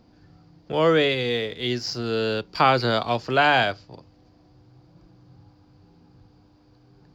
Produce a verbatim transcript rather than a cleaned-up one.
Worry is part of life.